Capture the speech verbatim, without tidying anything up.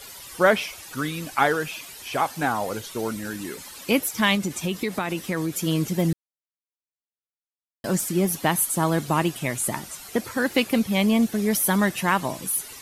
Fresh, green, Irish. Shop now at a store near you. It's time to take your body care routine to the Osea's bestseller body care set, the perfect companion for your summer travels.